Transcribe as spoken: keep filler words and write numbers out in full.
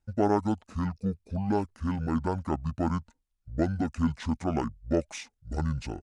परम्परागत खेलको खुल्ला खेल मैदानका विपरीत बन्द खेल क्षेत्रलाई बक्स भनिन्छ।